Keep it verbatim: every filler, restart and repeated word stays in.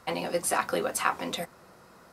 understanding of exactly what's happened to her.